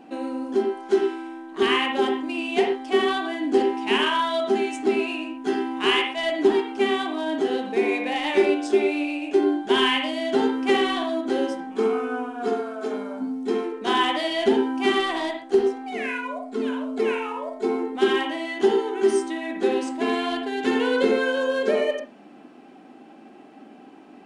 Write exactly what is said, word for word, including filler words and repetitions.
I bought me a cow and the cow pleased me. I fed my cow on the bayberry tree. My little cow goes meow. My little cat goes meow, meow, meow. My little rooster goes cock-a-doodle-doo.